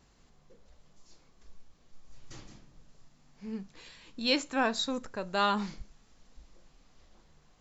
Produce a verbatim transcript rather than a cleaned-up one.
есть твоя шутка да